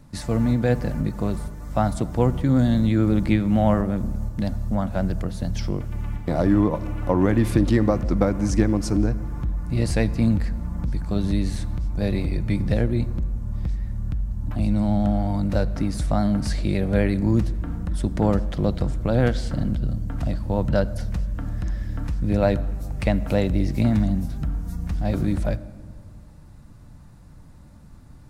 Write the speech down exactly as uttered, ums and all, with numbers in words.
It's for me better because fans support you and you will give more than one hundred percent sure. Are you already thinking about, about this game on Sunday? Yes, I think, because it's very big derby. I know that these fans here very good, support a lot of players, and uh, I hope that will I can play this game and I will fight.